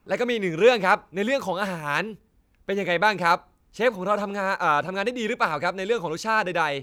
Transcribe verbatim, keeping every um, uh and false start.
แล้วก็มีหนึ่งเรื่องครับในเรื่องของอาหารเป็นยังไงบ้างครับเชฟของเราทำงานอ่าทำงานได้ดีหรือเปล่าครับในเรื่องของรสชาติใด